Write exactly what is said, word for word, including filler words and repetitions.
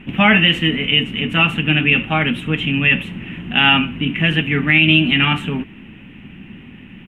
Part of this is it's, it's also going to be a part of switching whips um, because of your reining and also